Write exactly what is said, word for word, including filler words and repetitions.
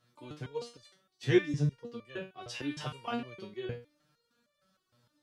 그거 들고 갔을 때 제일 인상 깊었던 게, 아 제일 자주 많이 보였던 게